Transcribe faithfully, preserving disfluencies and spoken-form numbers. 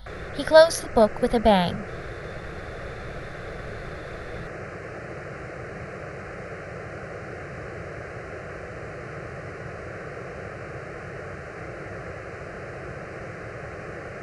He closed the book with a bang.